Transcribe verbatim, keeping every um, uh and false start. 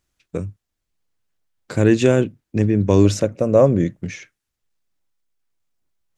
Karaciğer ne bileyim bağırsaktan daha mı büyükmüş?